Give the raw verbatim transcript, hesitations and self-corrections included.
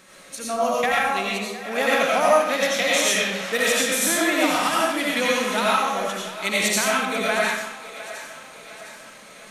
In the localities, and we have a Department of Education that is consuming one hundred billion dollars, and it's time to go back